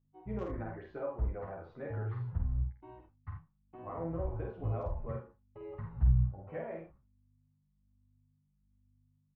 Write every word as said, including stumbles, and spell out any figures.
You know you're not yourself when you don't have a Snickers. I don't know if this will help, but okay.